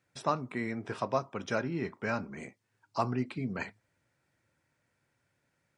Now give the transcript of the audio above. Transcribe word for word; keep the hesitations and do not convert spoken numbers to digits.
पाकिस्तान के इंतखाबात पर जारी एक बयान में अमरीकी महकमा